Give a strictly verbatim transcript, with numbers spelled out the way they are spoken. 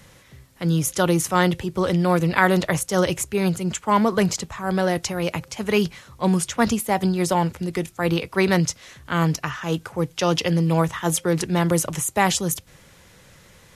And new studies find people in Northern Ireland are still experiencing trauma linked to paramilitary activity almost twenty-seven years on from the Good Friday Agreement. And a High Court judge in the North has ruled members of a specialist